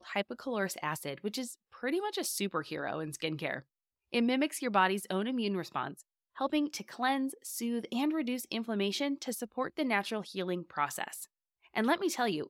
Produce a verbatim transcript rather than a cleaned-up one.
hypochlorous acid, which is pretty much a superhero in skincare. It mimics your body's own immune response, helping to cleanse, soothe, and reduce inflammation to support the natural healing process. And let me tell you,